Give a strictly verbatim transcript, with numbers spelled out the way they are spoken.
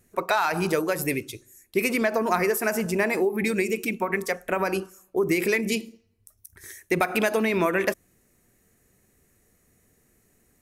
पक्का आ ही जाऊगा इस दे विच। ठीक है जी, मैं तुहानूं आही दसना सी, जिन्हां ने वो वीडियो नहीं देखी इंपोर्टेंट चैप्टर वाली वो देख लैण जी। तो बाकी मैं तुहानूं मॉडल टेस्ट